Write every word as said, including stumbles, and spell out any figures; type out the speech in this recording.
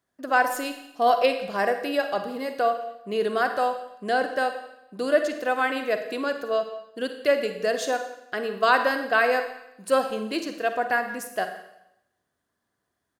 द्वारसी हो एक भारतीय अभिनेतो, निर्मातो, नर्तक, दूरचित्रवाणी व्यक्तिमत्व, नृत्य दिग्दर्शक आनी वादन गायक जो हिंदी चित्रपटांत दिसता.